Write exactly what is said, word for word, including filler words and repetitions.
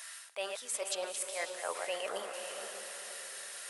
Thank you, said Jimmy Scarecrow, create me.